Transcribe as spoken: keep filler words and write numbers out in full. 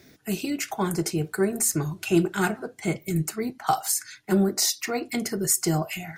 A huge quantity of green smoke came out of the pit in three puffs and went straight into the still air.